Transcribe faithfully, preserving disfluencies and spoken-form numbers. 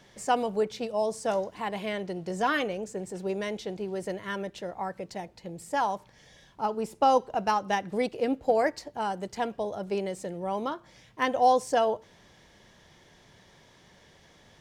some of which he also had a hand in designing, since, as we mentioned, he was an amateur architect himself. Uh, we spoke about that Greek import, uh, the Temple of Venus in Roma, and also